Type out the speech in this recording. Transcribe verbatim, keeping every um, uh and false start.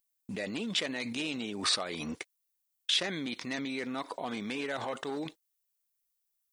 de nincsenek géniuszaink. Semmit nem írnak, ami mélyreható,